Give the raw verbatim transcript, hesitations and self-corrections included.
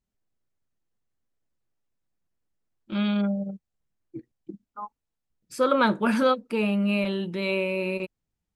Mm, no, solo me acuerdo que en el de